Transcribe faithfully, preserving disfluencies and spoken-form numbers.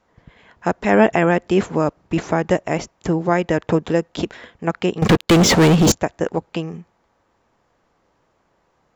her parents and relatives were befuddled as to why the toddler kept knocking into things when he started walking